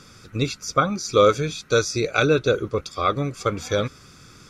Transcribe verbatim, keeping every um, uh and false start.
Nicht zwangsläufig, dass sie alle der Übertragung von Fern